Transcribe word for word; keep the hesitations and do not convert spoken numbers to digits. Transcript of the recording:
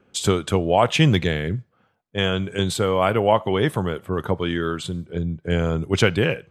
to to watching the game, and and so I had to walk away from it for a couple of years, and and and which I did.